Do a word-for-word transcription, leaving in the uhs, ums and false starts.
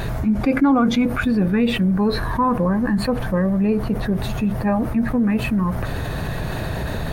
In technology preservation, both hardware and software related to digital information are